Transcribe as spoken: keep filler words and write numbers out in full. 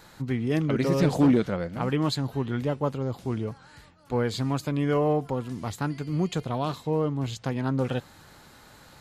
viviendo. Abrís en julio otra vez, ¿no? Abrimos en julio, el día cuatro de julio. Pues hemos tenido pues bastante, mucho trabajo, hemos estado llenando el re...